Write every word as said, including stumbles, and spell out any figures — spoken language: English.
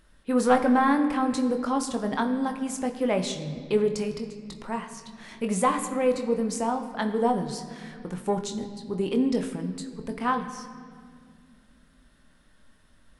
He was like a man counting the cost of an unlucky speculation, irritated, depressed, exasperated with himself and with others, with the fortunate, with the indifferent, with the callous.